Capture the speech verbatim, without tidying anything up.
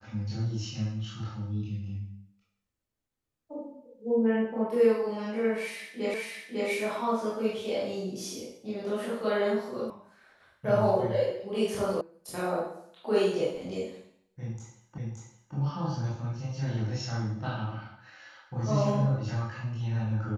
可能就一千出头一点点。我们哦，对，我们这儿是也是也是 house 会便宜一些，因为都是和人合，然后嗯，对得独立厕所要贵一点点。对对。不过 house 的房间就有的小有的大吧。我之前那个哦，比较坑爹的那个。